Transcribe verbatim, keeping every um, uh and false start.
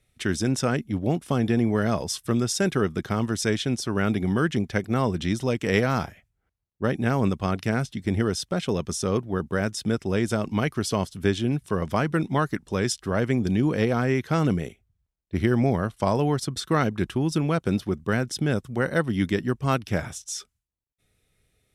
Features insight you won't find anywhere else from the center of the conversation surrounding emerging technologies like A I. Right now on the podcast, you can hear a special episode where Brad Smith lays out Microsoft's vision for a vibrant marketplace driving the new A I economy. To hear more, follow or subscribe to Tools and Weapons with Brad Smith wherever you get your podcasts.